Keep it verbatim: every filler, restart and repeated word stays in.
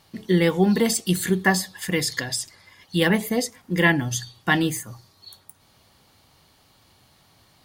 legumbres y frutas frescas, y a veces granos, panizo.